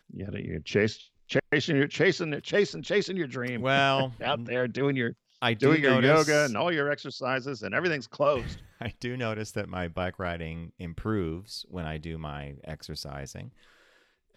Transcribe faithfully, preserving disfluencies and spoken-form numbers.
You had you're chase, chasing your chasing chasing chasing your dream. Well, out there doing your I do doing your notice, yoga and all your exercises, and everything's closed. I do notice that my bike riding improves when I do my exercising.